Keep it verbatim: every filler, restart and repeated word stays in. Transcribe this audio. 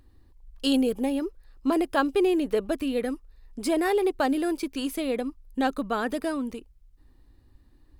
ఈ నిర్ణయం మన కంపెనీని దెబ్బతీయడం, జనాలని పనిలోంచి తీసేయడం నాకు బాధగా ఉంది.